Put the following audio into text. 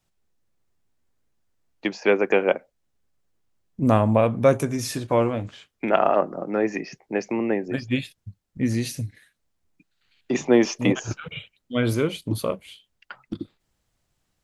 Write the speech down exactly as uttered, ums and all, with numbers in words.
Tipo, se estiveres a carregar. Não, ba- vai ter de existir powerbanks. Não, não, não existe. Neste mundo não existe. Existe. Existe. E se não Não és existisse? Deus? Não és Deus? Não sabes?